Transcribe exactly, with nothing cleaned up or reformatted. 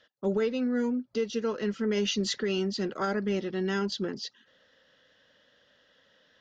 A waiting room, digital information screens and automated announcements.